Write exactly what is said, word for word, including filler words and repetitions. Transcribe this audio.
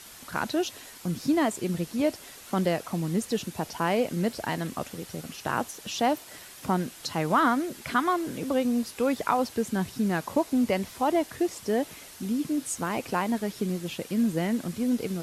demokratisch und China ist eben regiert von der Kommunistischen Partei mit einem autoritären Staatschef. Von Taiwan kann man übrigens durchaus bis nach China gucken, denn vor der Küste liegen zwei kleinere chinesische Inseln und die sind eben nur